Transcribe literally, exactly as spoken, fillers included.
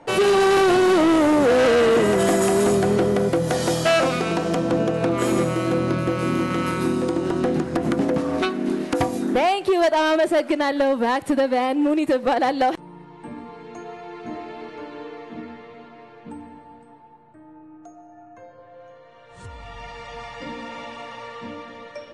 Thank you በጣም አመሰግናለሁ back to the band ሙኒ ተባላለሁ